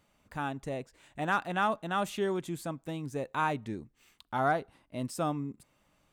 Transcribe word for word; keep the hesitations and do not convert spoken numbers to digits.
context, and I and I'll and I'll share with you some things that I do. All right, and some